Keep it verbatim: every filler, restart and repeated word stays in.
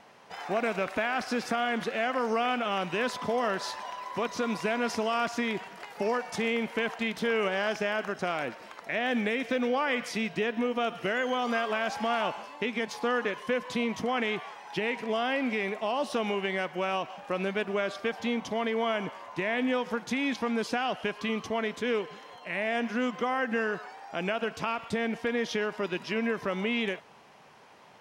One of the fastest times ever run on this course. Futsum Zenit fourteen fifty-two as advertised. And Nathan Weitz, he did move up very well in that last mile. He gets third at fifteen twenty. Jake Leinging also moving up well from the Midwest, fifteen twenty-one. Daniel Fertiz from the South, fifteen twenty-two. Andrew Gardner, another top ten finish here for the junior from Meade.